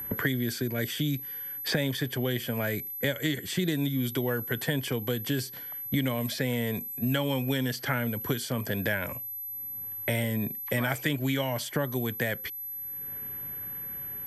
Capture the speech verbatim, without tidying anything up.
previously. Like, she, same situation. Like, it, it, she didn't use the word potential, but just, you know what I'm saying, knowing when it's time to put something down. And and right. I think we all struggle with that.